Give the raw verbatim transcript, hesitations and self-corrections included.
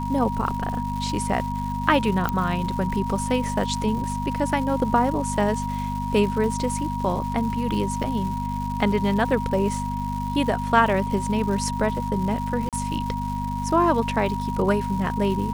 "No, Papa," she said. "I do not mind when people say such things, because I know the Bible says, 'Favor is deceitful, and beauty is vain,' and in another place, 'He that flattereth his neighbor spreadeth a net for his feet.' So I will try to keep away from that lady,